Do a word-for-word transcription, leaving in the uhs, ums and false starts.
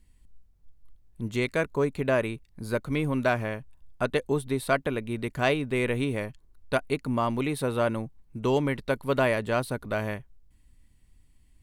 ਜੇਕਰ ਕੋਈ ਖਿਡਾਰੀ ਜ਼ਖਮੀ ਹੁੰਦਾ ਹੈ ਅਤੇ ਉਸ ਦੀ ਸੱਟ ਲੱਗੀ ਦਿਖਾਈ ਦੇ ਰਹੀ ਹੈ, ਤਾਂ ਇੱਕ ਮਾਮੂਲੀ ਸਜ਼ਾ ਨੂੰ ਦੋ ਮਿੰਟ ਤੱਕ ਵਧਾਇਆ ਜਾ ਸਕਦਾ ਹੈ।